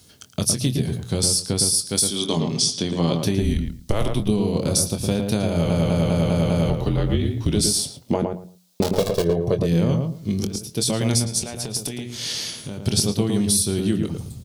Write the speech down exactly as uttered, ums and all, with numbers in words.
atsakyti, kas, kas, kas jūs dominas. Tai va, tai perduodu estafetę kolegai, kuris man kartą jau padėjo vesti tiesioginės transliacijas, tai pristatau jums Julių.